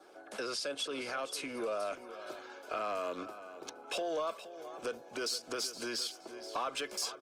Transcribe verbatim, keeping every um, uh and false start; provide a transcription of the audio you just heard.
is essentially how to uh, um, pull up the, this this this object